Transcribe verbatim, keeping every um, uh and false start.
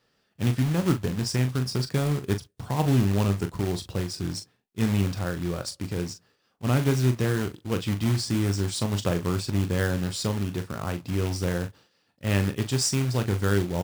And if you've never been to San Francisco, it's probably one of the coolest places in the entire U S because when I visited there, what you do see is there's so much diversity there and there's so many different ideals there. And it just seems like a very